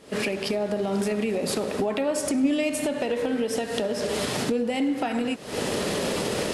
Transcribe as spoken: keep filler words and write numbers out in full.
The trachea, the lungs, everywhere. So whatever stimulates the peripheral receptors will then finally